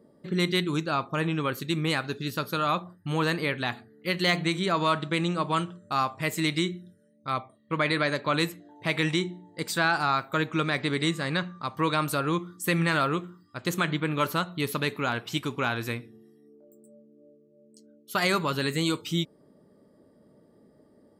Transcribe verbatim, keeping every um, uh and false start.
affiliated with a foreign university may have the fee structure of more than eight lakh. eight lakh देखि अब depending upon uh, facility uh, provided by the college, faculty, extra uh, curriculum activities Hahn, uh, programs हरु, seminar हरु, uh, त्यसमा depend गर्छ यो सबै कुराहरु, फी को कुराहरु चाहिँ. सो आई होप हजुरले चाहिँ यो फी